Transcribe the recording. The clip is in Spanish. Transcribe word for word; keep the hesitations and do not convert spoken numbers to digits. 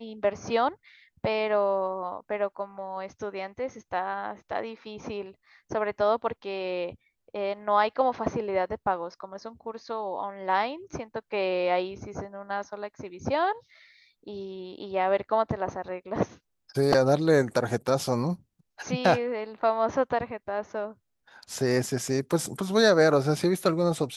inversión, pero, pero como estudiantes está, está difícil, sobre todo porque eh, no hay como facilidad de pagos. Como es un curso online, siento que ahí sí es en una sola exhibición y, y ya a ver cómo te las arreglas. Sí, a darle el tarjetazo, ¿no? Sí, el famoso tarjetazo. Sí, sí, sí. Pues, pues voy a ver, o sea, sí he visto algunas opciones.